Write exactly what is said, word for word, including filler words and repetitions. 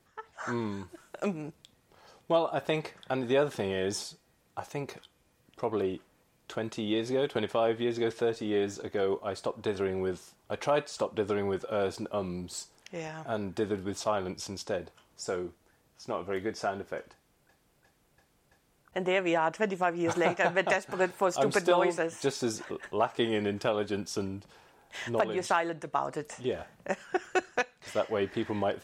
mm. um. Well, I think, and the other thing is, I think probably twenty years ago, twenty-five years ago, thirty years ago, I stopped dithering with, I tried to stop dithering with ers and ums, yeah. and dithered with silence instead. So it's not a very good sound effect. And there we are, twenty-five years later, we're desperate for stupid I'm still noises. Just as lacking in intelligence and knowledge. But you're silent about it. Yeah. Because that way people might